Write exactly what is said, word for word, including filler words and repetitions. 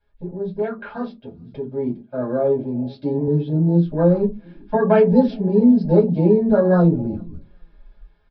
It was their custom to greet arriving steamers in this way, for by this means they gained a livelihood.